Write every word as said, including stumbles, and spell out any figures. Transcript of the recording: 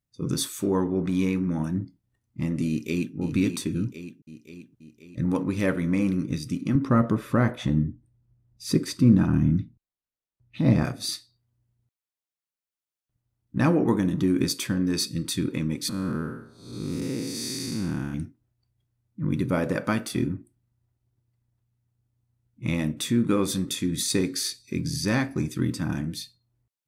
So this four will be a one, and the eight will be a two. And what we have remaining is the improper fraction sixty-nine halves. Now what we're going to do is turn this into a mixed line. And we divide that by two. And two goes into six exactly three times.